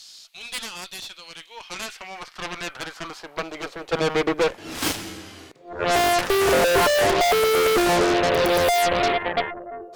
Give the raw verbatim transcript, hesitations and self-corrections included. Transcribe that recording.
ಮುಂದಿನ ಆದೇಶದವರೆಗೂ ಹಳೆ ಸಮವಸ್ತ್ರವನ್ನೇ ಧರಿಸಲು ಸಿಬ್ಬಂದಿಗೆ ಸೂಚನೆ ನೀಡಿದೆ.